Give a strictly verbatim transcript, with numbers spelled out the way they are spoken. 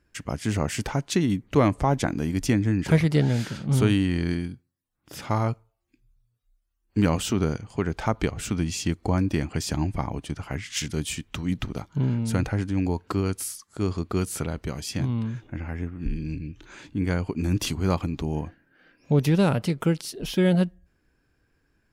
是吧？至少是他这一段发展的一个见证者。他是见证者，嗯、所以他描述的或者他表述的一些观点和想法，我觉得还是值得去读一读的。嗯，虽然他是用过歌词、歌和歌词来表现，嗯，但是还是嗯，应该能体会到很多。我觉得啊，这歌虽然它